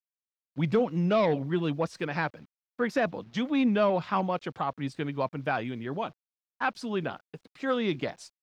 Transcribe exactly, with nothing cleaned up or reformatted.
we don't know really what's going to happen. For example, do we know how much a property is going to go up in value in year one? Absolutely not. It's purely a guess.